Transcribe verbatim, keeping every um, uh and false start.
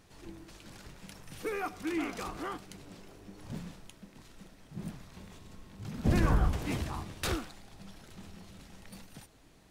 Der Flieger! Der Flieger!